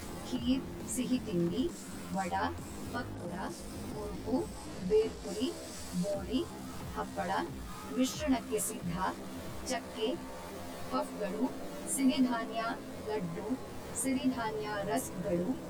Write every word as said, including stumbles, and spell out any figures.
ಖೀರ್, ಸಿಹಿ ತಿಂಡಿ, ವಡ, ಪಕ್ಕುಡ, ಮುರುಕು, ಬೇಲ್ಪುರಿ, ಬೋಳಿ, ಹಪ್ಪಳ, ಮಿಶ್ರಣಕ್ಕೆ ಸಿದ್ಧ, ಚಕ್ಕೆ, ಪಫ್ಗಳು, ಸಿರಿಧಾನ್ಯ ಲಡ್ಡು, ಸಿರಿಧಾನ್ಯ ರಸ್ಕ್ಗಳು,